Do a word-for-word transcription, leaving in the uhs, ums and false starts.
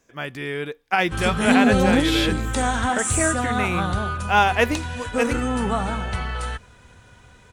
my dude. I don't know how to tell you this. Her character name. Uh, I think. I think.